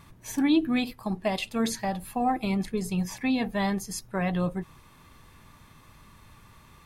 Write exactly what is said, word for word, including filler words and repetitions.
Three Greek competitors had four entries in three events spread over